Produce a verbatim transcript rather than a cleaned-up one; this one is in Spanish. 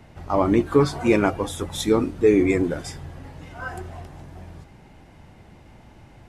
abanicos y en la construcción de viviendas.